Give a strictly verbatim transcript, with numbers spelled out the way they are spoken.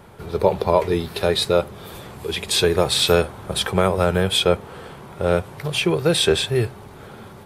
the bottom part of the case there. But as you can see, that's uh, that's come out there now. So uh, not sure what this is here.